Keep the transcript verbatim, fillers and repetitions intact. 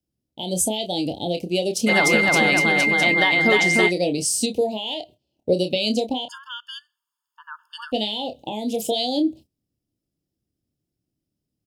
on the sideline, like the other team, team, team, team, team, team, and that coach is either going to be super hot, where the veins are popping out, arms are flailing.